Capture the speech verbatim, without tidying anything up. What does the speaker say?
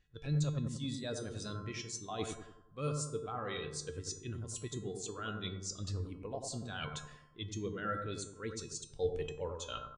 The pent-up enthusiasm of his ambitious life burst the barriers of his inhospitable surroundings until he blossomed out into America's greatest pulpit orator.